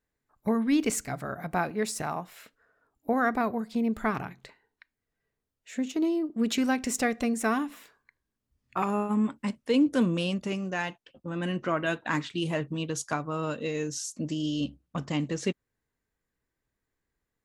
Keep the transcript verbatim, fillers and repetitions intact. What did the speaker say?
or rediscover about yourself or about working in product. Srijani, would you like to start things off? Um, I think the main thing that Women in Product actually helped me discover is the authenticity